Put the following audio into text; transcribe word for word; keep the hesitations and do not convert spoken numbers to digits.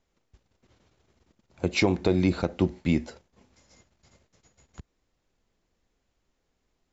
о чем-то лихо тупит